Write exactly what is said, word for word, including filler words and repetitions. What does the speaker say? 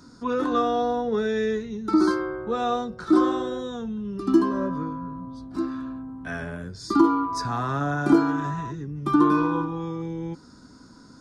will always welcome lovers as time goes.